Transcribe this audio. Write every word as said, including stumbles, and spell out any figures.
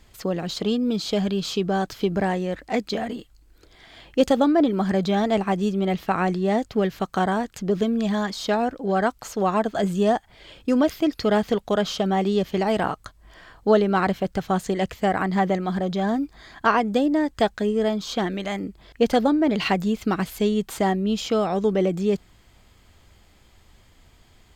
والعشرين من شهر شباط فبراير الجاري. يتضمن المهرجان العديد من الفعاليات والفقرات بضمنها شعر ورقص وعرض أزياء يمثل تراث القرى الشمالية في العراق. ولمعرفة تفاصيل أكثر عن هذا المهرجان أعدينا تقريرا شاملا يتضمن الحديث مع السيد سام ميشو عضو بلدية